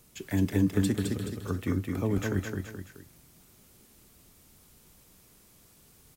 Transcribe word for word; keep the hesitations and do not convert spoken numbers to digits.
and in particular Urdu poetry.